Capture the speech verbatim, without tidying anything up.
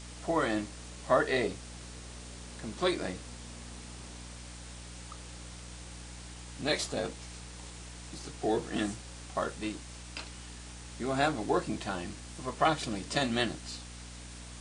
pour in part A completely. Next step is to pour in part B. You will have a working time of approximately ten minutes.